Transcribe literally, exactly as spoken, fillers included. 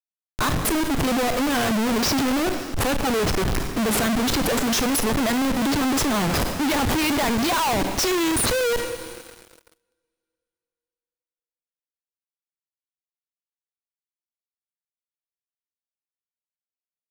achtzehnten Februar immer an die Hochschule, voll verlostet. Und bis dann wünsche ich jetzt erstmal ein schönes Wochenende, ruhe dich noch ein bisschen auf. Ja, vielen Dank, dir auch. Tschüss. Tschüss.